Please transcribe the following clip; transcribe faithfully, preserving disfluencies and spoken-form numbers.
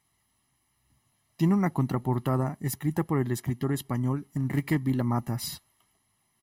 Tiene una contraportada escrita por el escritor español Enrique Vila-Matas.